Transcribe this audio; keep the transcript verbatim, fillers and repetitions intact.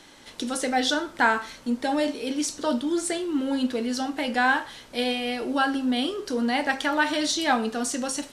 que você vai jantar. Então ele, eles produzem muito, eles vão pegar é, o alimento, né, daquela região. Então se você